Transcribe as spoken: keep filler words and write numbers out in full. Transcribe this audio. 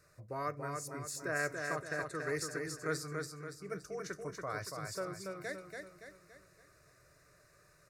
Boardman's been stabbed, shot at, arrested, imprisoned, even tortured for Christ. And so, so, okay, okay, okay.